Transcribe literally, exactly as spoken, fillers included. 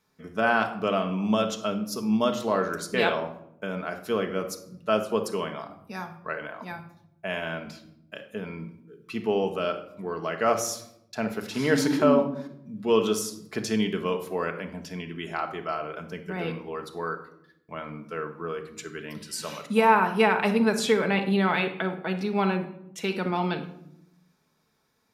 that, but on much on a much larger scale. Yep. And I feel like that's that's what's going on. Yeah. Right now. Yeah. And and people that were like us ten or fifteen years ago will just continue to vote for it and continue to be happy about it and think they're right. doing the Lord's work when they're really contributing to so much. Yeah, more. yeah, I think that's true. And I, you know, I, I, I do want to take a moment